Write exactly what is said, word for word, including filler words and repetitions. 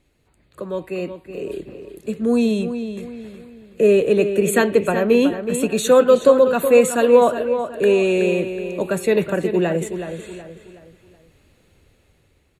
como que, como que eh, es muy, muy eh, electrizante, electrizante para, mí, para mí, así que yo no tomo yo café, tomo salvo, café, salvo eh, eh, ocasiones, ocasiones particulares. particulares.